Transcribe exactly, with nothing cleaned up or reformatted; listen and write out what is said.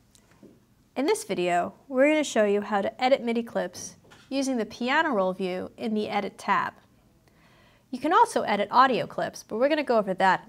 In this video, we're going to show you how to edit MIDI clips using the piano roll view in the Edit tab. You can also edit audio clips, but we're going to go over that